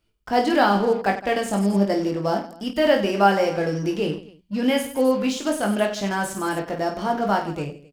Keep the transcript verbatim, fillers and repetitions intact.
ಖಜುರಾಹೊ ಕಟ್ಟಡ ಸಮೂಹದಲ್ಲಿರುವ ಇತರ ದೇವಾಲಯಗಳೊಂದಿಗೆ ಯುನೆಸ್ಕೋ ವಿಶ್ವ ಸಂರಕ್ಷಣಾ ಸ್ಮಾರಕದ ಭಾಗವಾಗಿದೆ.